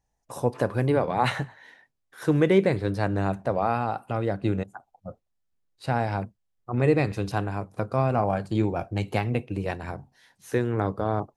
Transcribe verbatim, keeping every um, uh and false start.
คบแต่เพื่อนที่แบบว่าคือไม่ได้แบ่งชนชั้นนะครับแต่ว่าเราอยากอยู่ในสังคมแบบใช่ครับเราไม่ได้แบ่งชนชั้นนะครับแล้วก็เราอะจะอยู่แบบในแก๊งเด็กเรียนนะครับซึ่งเราก็